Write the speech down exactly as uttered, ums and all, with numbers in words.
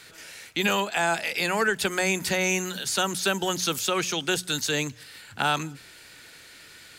You know, uh, in order to maintain some semblance of social distancing, um,